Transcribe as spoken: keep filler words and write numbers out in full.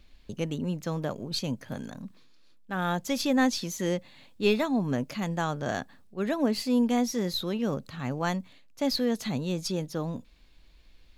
一个领域中的无限可能。那这些呢，其实也让我们看到了，我认为是应该是所有台湾在所有产业界中